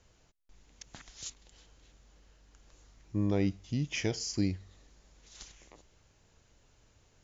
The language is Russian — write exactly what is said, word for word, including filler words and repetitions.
найти часы